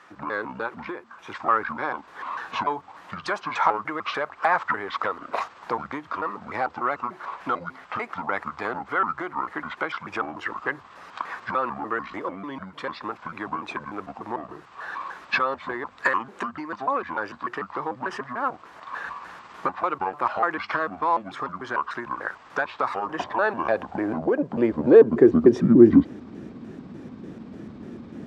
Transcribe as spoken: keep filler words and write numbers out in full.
And that's it, as far as man. So, it's just as hard to accept after his coming. Though he did come, we have the record. No, take the record then, very good record, especially John's record. John was the only New Testament forgiveness in the book of Mormon. John said, and the demons apologize if we take the whole message out. But what about the hardest time of all was when he was actually there? That's the hardest time we had to believe. We wouldn't believe him then because, because he was